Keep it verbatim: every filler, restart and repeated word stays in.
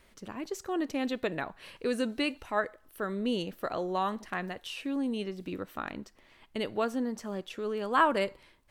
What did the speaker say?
Did I just go on a tangent? But no, it was a big part for me for a long time that truly needed to be refined. And it wasn't until I truly allowed it